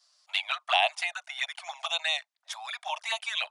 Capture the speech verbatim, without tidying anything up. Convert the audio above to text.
നിങ്ങൾ പ്ലാൻ ചെയ്ത തീയതിക്ക് മുമ്പ് തന്നെ ജോലി പൂർത്തിയാക്കിയല്ലോ.